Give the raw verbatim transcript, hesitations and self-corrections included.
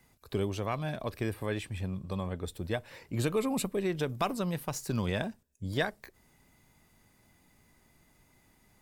które używamy, od kiedy wprowadziliśmy się do nowego studia. I Grzegorzu, muszę powiedzieć, że bardzo mnie fascynuje, jak